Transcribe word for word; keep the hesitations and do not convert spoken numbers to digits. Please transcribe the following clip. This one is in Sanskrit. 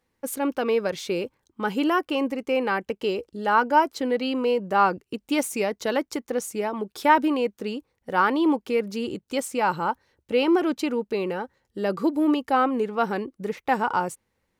तमे वर्षे महिला केन्द्रिते नाटके लागा चुनरी में दाग् इत्यस्य चलच्चित्रस्य मुख्याभिनेत्री रानी मुकेर्जी इत्यस्याः प्रेमरुचिरूपेण लघुभूमिकां निर्वहन् दृष्टः आसीत्।